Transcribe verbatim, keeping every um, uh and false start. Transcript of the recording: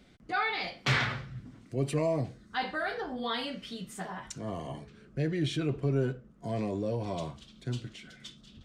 Darn it! What's wrong? I burned the Hawaiian pizza. Oh, maybe you should have put it on Aloha temperature.